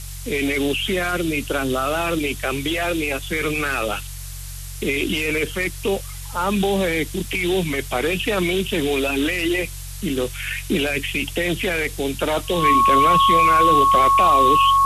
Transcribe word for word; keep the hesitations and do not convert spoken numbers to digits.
eh, negociar, ni trasladar, ni cambiar, ni hacer nada. Eh, y en efecto, ambos ejecutivos, me parece a mí, según las leyes y, lo, y la existencia de contratos internacionales o tratados,